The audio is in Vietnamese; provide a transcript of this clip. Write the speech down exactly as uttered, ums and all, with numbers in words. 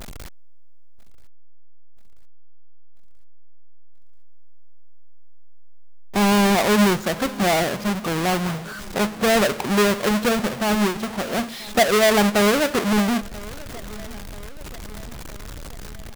À, em mình sẽ thích thể ở sân cầu lông. Ok, vậy cũng được, em chơi thể thao nhiều cho khỏe. Vậy lần tới là tụi mình đi